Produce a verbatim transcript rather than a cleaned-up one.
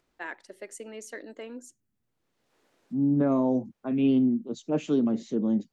back to fixing these certain things? No, I mean, especially my siblings.